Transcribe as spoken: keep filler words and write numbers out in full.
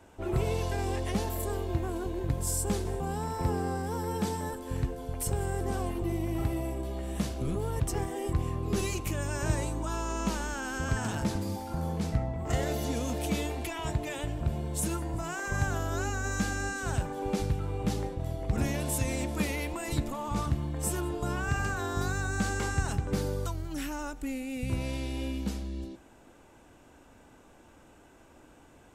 Be